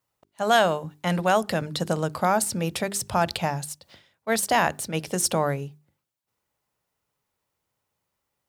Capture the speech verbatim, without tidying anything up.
Hello, and welcome to the Lacrosse Matrix podcast, where stats make the story.